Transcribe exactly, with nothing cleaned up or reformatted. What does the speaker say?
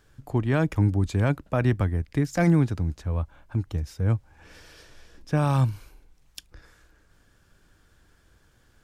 코리아, 경보제약, 파리바게뜨, 쌍용 자동차와 함께했어요. 자,